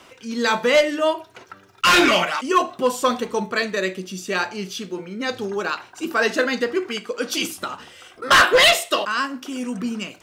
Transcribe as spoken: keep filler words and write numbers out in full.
il labello. Allora, io posso anche comprendere che ci sia il cibo miniatura, si fa leggermente più piccolo, ci sta. Ma questo! Anche i rubinetti.